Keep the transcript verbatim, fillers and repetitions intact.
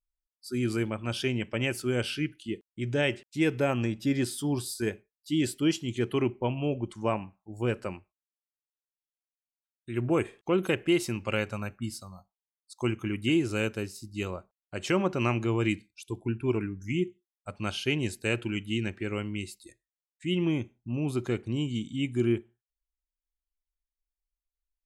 свои взаимоотношения, понять свои ошибки и дать те данные, те ресурсы, те источники, которые помогут вам в этом. Любовь. Сколько песен про это написано, сколько людей за это сидело. О чем это нам говорит? Что культура любви, отношений стоят у людей на первом месте. Фильмы, музыка, книги, игры.